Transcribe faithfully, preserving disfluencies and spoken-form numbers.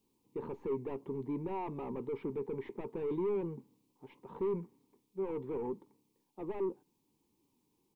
יחסי דת ומדינה, מעמדו של בית המשפט העליון, השטחים ועוד ועוד. אבל